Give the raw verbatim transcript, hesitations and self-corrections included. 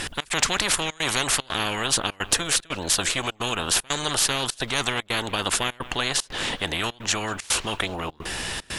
After twenty-four eventful hours, our two students of human motives found themselves together again by the fireplace in the Old George smoking room.